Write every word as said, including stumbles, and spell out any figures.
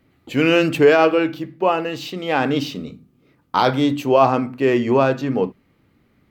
주는 죄악을 기뻐하는 신이 아니시니 악이 주와 함께 유하지 못